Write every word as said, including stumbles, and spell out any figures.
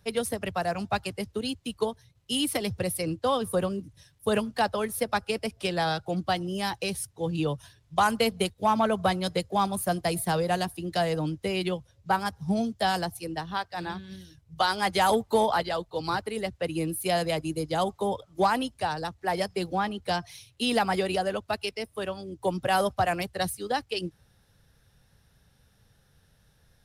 ellos se prepararon paquetes turísticos y se les presentó y fueron, fueron catorce paquetes que la compañía escogió. Van desde Cuamo a los Baños de Cuamo, Santa Isabel a la finca de Don Tello, van a Junta a la Hacienda Jácana, mm. van a Yauco, a Yauco Matri, la experiencia de allí de Yauco, Guánica, las playas de Guánica, y la mayoría de los paquetes fueron comprados para nuestra ciudad, que